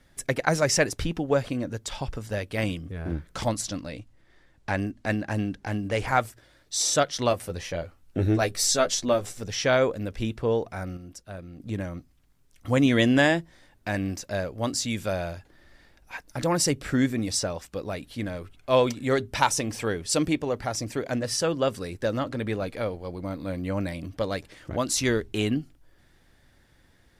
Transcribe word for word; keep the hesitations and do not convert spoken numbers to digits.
as I said, it's people working at the top of their game yeah. constantly, and and and and they have such love for the show, mm-hmm. like such love for the show and the people, and um, you know, when you're in there, and uh, once you've, uh, I don't want to say proven yourself, but like, you know, oh, you're passing through. Some people are passing through, and they're so lovely. They're not going to be like, oh, well, we won't learn your name, but like right. once you're in.